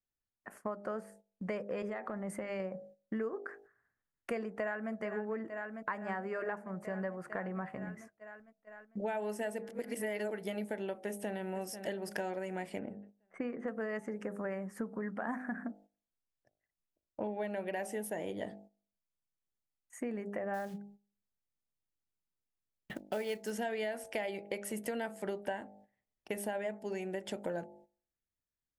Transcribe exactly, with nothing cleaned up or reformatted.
fotos de ella con ese look que literalmente Google añadió la función de buscar imágenes. Wow, o sea, se puede decir por Jennifer López tenemos el buscador de imágenes. Sí, se puede decir que fue su culpa. O bueno, gracias a ella. Sí, literal. Oye, ¿tú sabías que hay, existe una fruta que sabe a pudín de chocolate?